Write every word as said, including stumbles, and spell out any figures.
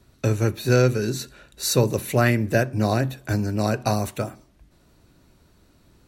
of observers saw the flame that night and the night after.